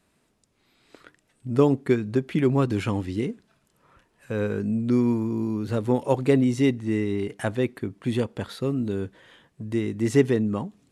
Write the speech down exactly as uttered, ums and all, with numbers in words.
Donc, depuis le mois de janvier, euh, nous avons organisé des, avec plusieurs personnes euh, des, des événements